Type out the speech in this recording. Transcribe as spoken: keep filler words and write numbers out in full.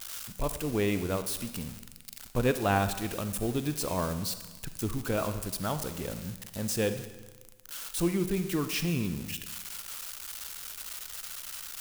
puffed away without speaking. But at last it unfolded its arms, took the hookah out of its mouth again, and said, "So you think you're changed?"